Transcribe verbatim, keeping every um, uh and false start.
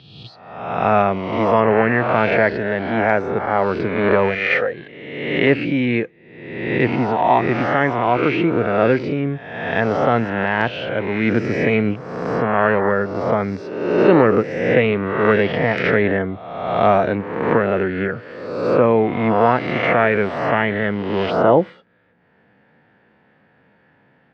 um, he's on a one-year contract, and then he has the power to veto any trade. If he if he's if he signs an offer sheet with another team and the Suns match, I believe it's the same scenario where the Suns similar but same where they can't trade him uh, and for another year. So you want to try to sign him yourself.